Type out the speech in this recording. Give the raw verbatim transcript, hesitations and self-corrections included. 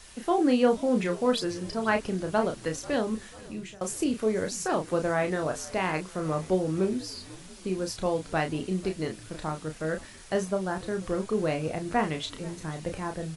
If only you'll hold your horses until I can develop this film, you shall see for yourself whether I know a stag from a bull moose," he was told by the indignant photographer, as the latter broke away and vanished inside the cabin.